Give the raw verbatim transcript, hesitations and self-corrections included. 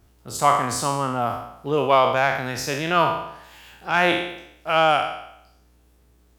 I was talking to someone uh, a little while back, and they said, you know, I, uh,